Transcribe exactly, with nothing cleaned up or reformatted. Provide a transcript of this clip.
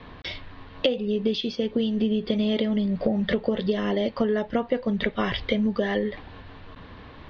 Egli decise quindi di tenere un incontro cordiale con la propria controparte Mughal.